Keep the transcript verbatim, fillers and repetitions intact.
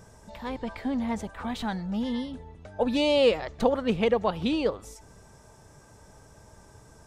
Kaiba-kun has a crush on me. Oh yeah, totally head over heels.